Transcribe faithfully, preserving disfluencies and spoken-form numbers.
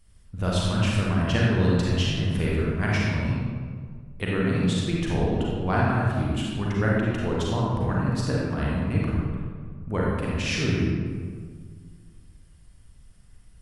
Thus much for my general intention in favor of matrimony. It remains to be told why my views were directed towards Longbourn instead of my own neighborhood, where I can assure you